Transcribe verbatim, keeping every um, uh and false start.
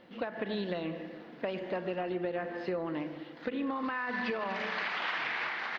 cinque aprile, festa della liberazione, primo maggio